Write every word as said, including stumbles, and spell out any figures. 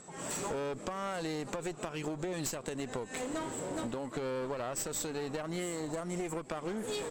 euh, peint les pavés de Paris-Roubaix à une certaine époque. Donc euh, voilà, ça c'est les derniers, derniers livres parus.